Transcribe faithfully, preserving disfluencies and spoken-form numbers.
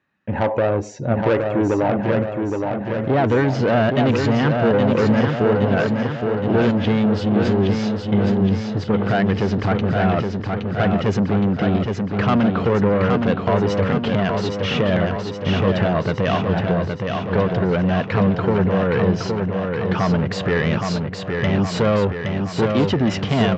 and help us uh, break through the log break through the log Yeah, there's uh, an example or metaphor that William James uses in his book Pragmatism, talking about pragmatism being the common corridor that all these different camps share in a hotel that they all go through, and that common corridor is common experience. And so with each of these camps,